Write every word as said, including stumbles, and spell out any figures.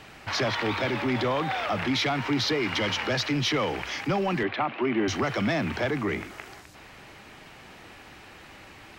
Successful pedigree dog, a Bichon Frise judged best in show. No wonder top breeders recommend pedigree.